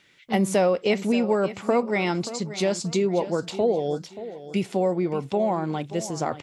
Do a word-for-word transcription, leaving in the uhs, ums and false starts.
And so if we were programmed to just do what we're told before we were born, like this is our